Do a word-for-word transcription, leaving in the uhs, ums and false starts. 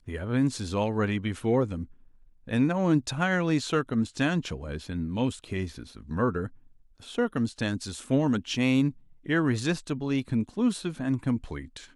The evidence is already before them, and though entirely circumstantial, as in most cases of murder, the circumstances form a chain irresistibly conclusive and complete.